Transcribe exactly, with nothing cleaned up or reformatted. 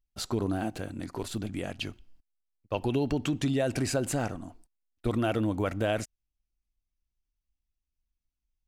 scoronata nel corso del viaggio. Poco dopo tutti gli altri s'alzarono, tornarono a guardarsi